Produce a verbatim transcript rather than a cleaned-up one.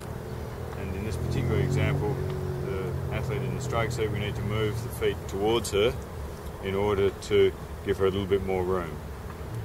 And in this particular example, the athlete in the stroke seat, we need to move the feet towards her in order to give her a little bit more room.